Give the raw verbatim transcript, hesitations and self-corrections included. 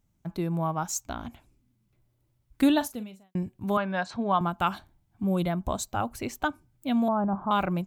kääntyy mua vastaan. Kyllästymisen voi myös huomata muiden postauksista, ja mua aina harmittaa